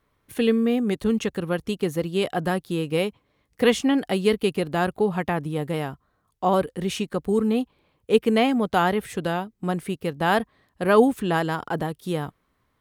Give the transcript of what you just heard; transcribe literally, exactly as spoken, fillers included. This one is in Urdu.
فلم میں متھن چکرورتی کے ذریعے ادا کیے گئے کرشنن ائیر کے کردار کو ہٹا دیا گیا اور رشی کپور نے ایک نئے متعارف شدہ منفی کردار رؤف لالہ ادا کیا۔